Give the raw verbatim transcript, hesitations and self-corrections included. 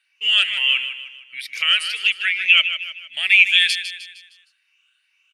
One, Moon, who's constantly bringing up money this...